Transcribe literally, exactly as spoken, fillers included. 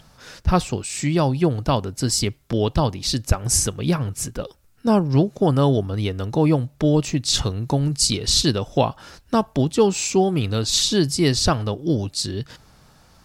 它所需要用到的这些波到底是长什么样子的。那如果呢，我们也能够用波去成功解释的话，那不就说明了世界上的物质